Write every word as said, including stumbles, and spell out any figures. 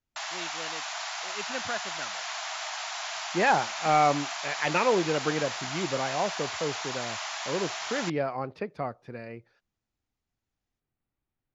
Cleveland. It's, it's an impressive number. Yeah, um, and not only did I bring it up to you, but I also posted a, a little trivia on TikTok today